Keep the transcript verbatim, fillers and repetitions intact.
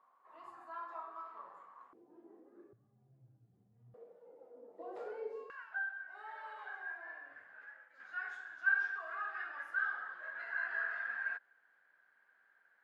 Precisando de alguma coisa. Vocês... Já, já estourou a emoção?